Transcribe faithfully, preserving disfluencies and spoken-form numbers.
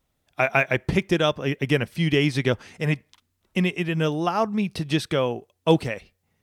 I, I picked it up again a few days ago, and it and it, it allowed me to just go, okay,